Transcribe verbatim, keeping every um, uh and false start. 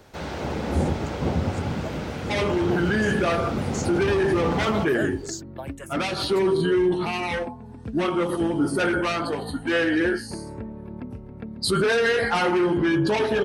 God will believe that today is a Monday, and that shows you how wonderful the celebrant of today is. Today I will be talking